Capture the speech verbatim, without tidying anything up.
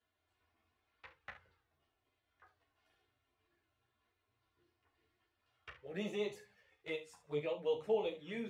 What is it? It's we got. We'll call it use.